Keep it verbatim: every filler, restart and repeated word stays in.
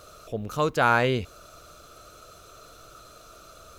ผมเข้าใจ